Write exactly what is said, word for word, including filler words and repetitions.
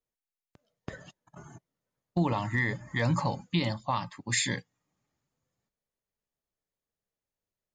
布朗日人口变化图示